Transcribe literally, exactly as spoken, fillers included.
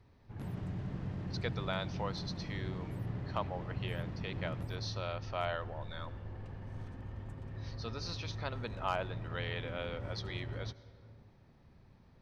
Let's get the land forces to come over here and take out this uh, firewall now. So this is just kind of an island raid, uh, as we as